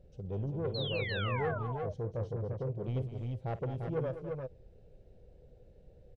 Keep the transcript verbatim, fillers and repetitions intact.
de Lugo, el niño, o seu paso por Conturís, a policía